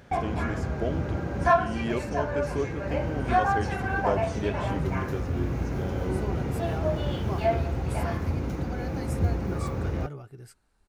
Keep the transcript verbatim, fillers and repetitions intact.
Nesse ponto, e eu sou uma pessoa que eu tenho uma certa dificuldade criativa muitas vezes, né? Eu...